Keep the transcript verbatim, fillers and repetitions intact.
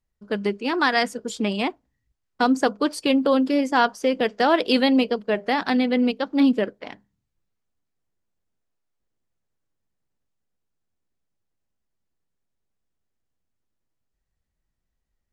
कर देती है, हमारा ऐसे कुछ नहीं है। हम सब कुछ स्किन टोन के हिसाब से करते हैं और इवन मेकअप करते हैं, अनइवन मेकअप नहीं करते हैं।